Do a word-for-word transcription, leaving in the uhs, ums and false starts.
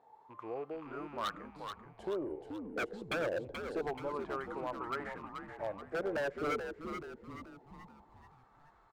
Global new markets. Two, expand civil military cooperation and international